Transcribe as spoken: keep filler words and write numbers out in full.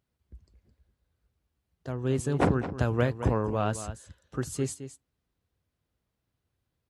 The reason for the record was persistence.